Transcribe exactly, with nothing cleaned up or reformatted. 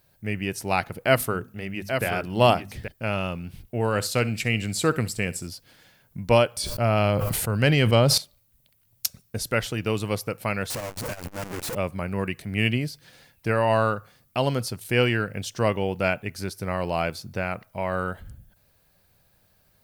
Maybe it's lack of effort. Maybe it's effort, bad luck, it's bad. Um, or a sudden change in circumstances. But uh, for many of us, especially those of us that find ourselves as members of minority communities, there are elements of failure and struggle that exist in our lives that are